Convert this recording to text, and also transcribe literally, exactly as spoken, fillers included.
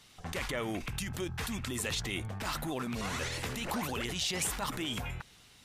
Cacao, tu peux toutes les acheter. Parcours le monde. Découvre les richesses par pays.